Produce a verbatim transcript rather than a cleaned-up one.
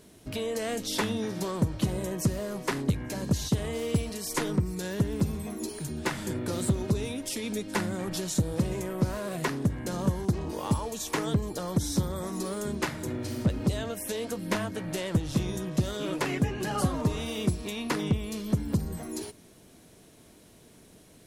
Looking at you, one can't tell. You got changes to make. Cause the way you treat me, girl, just ain't right. No, always frontin' on someone, but never think about the damage you done to me.